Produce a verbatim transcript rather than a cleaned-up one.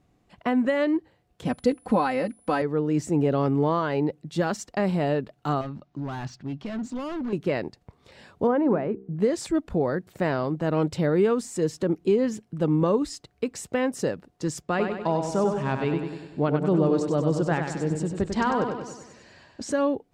and then kept it quiet by releasing it online just ahead of last weekend's long weekend. Well, anyway, this report found that Ontario's system is the most expensive, despite also having one of the lowest levels of accidents and fatalities. So